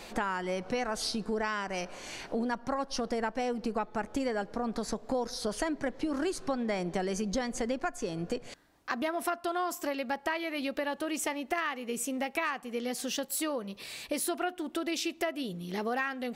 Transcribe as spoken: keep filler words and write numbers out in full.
Tale per assicurare un approccio terapeutico a partire dal pronto soccorso sempre più rispondente alle esigenze dei pazienti. Abbiamo fatto nostre le battaglie degli operatori sanitari, dei sindacati, delle associazioni e soprattutto dei cittadini, lavorando in